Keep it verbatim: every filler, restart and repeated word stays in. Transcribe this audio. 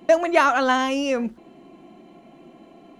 เรื่องมันยาวอะไร